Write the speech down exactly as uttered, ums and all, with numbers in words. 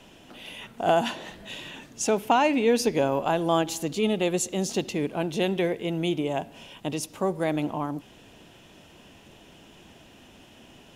Uh, so five years ago, I launched the Geena Davis Institute on Gender in Media and its programming arm.